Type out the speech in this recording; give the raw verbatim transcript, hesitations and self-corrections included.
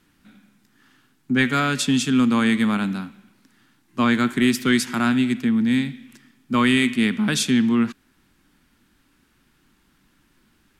내가 진실로 너희에게 말한다. 너희가 그리스도의 사람이기 때문에 너희에게 마실 물